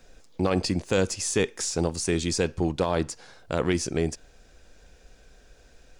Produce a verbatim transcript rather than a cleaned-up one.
nineteen thirty-six, and obviously, as you said, Paul died uh, recently.